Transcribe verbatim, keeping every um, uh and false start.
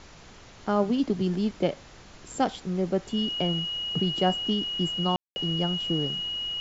Are we to believe that such naivety and predestined is normal in young children